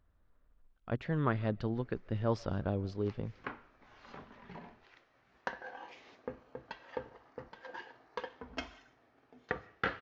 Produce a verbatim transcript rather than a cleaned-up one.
I turned my head to look at the hillside I was leaving.